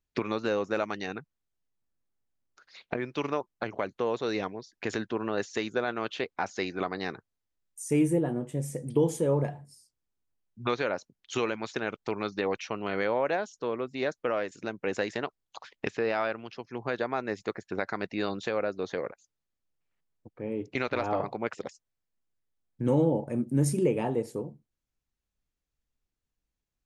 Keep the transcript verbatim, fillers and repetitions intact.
turnos de dos de la mañana. Hay un turno al cual todos odiamos, que es el turno de seis de la noche a seis de la mañana. Seis de la noche, se- doce horas. Doce horas. Solemos tener turnos de ocho o nueve horas todos los días, pero a veces la empresa dice, no, este día va a haber mucho flujo de llamadas, necesito que estés acá metido once horas, doce horas. Ok, Y no te las pagan wow. como extras. No, em, no es ilegal eso.